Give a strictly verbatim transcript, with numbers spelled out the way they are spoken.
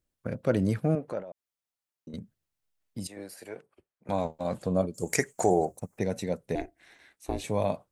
やっぱり日本からい移住する、まあ、となると結構勝手が違って、最初は